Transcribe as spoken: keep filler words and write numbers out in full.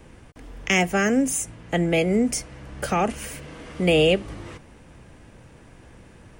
Evans yn mynd, corff, neb.